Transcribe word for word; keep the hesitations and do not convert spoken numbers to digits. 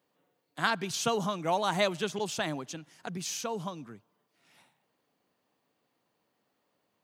And I'd be so hungry. All I had was just a little sandwich, and I'd be so hungry.